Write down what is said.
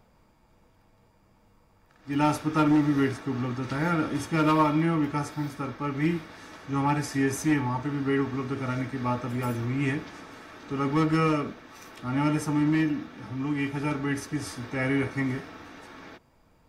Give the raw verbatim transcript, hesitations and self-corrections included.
जिला अस्पताल में भी बेड्स की उपलब्धता है। इसके अलावा अन्य विकासखंड स्तर पर भी जो हमारे सीएचसी है वहाँ पे भी बेड उपलब्ध कराने की बात अभी आज हुई है। तो लगभग आने वाले समय में हम लोग एक हज़ार बेड्स की तैयारी रखेंगे।